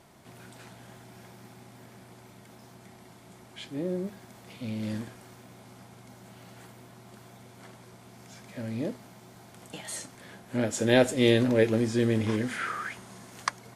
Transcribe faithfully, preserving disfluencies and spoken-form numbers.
Push it in, and is it going in? Yes. Alright, so now it's in. Wait, let me zoom in here.